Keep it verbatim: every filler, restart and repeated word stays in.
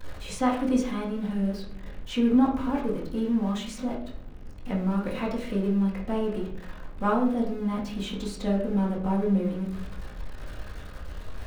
She sat with his hand in hers. She would not part with it even while she slept, and Margaret had to feed him like a baby, rather than that he should disturb her mother by removing it.